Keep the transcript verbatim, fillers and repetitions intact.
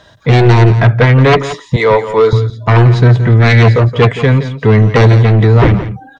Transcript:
In an appendix, he offers answers to various objections to intelligent design.